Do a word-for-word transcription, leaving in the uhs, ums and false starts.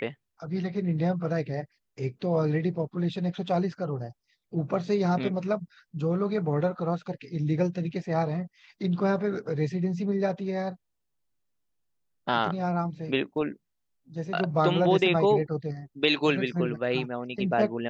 पे। अभी लेकिन इंडिया में पता है क्या है, एक तो ऑलरेडी पॉपुलेशन एक सौ चालीस करोड़ है, ऊपर से यहाँ पे हम्म। मतलब जो लोग ये बॉर्डर क्रॉस करके इलीगल तरीके से आ रहे हैं, इनको यहाँ पे रेसिडेंसी मिल जाती है यार, हाँ, इतनी आराम से। बिल्कुल। जैसे अ, जो तुम वो बांग्लादेश से देखो। माइग्रेट होते हैं, बिल्कुल या फिर बिल्कुल, वही श्रीलंका, मैं उन्हीं की बात इनफैक्ट बोलने